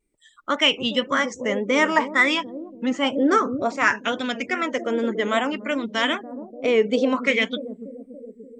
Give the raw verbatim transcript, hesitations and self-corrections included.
Ok, y yo puedo extender la estadía. Me dicen, no, o sea, automáticamente cuando nos llamaron y preguntaron, eh, dijimos que ya tú